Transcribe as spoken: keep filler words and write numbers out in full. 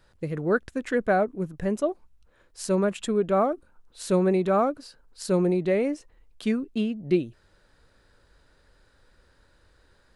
They had worked the trip out with a pencil. So much to a dog, so many dogs, so many days, Q E D.